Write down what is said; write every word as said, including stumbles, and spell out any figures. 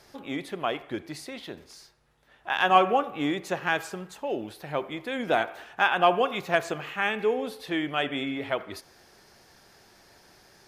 I want you to make good decisions. And I want you to have some tools to help you do that. And I want you to have some handles to maybe help you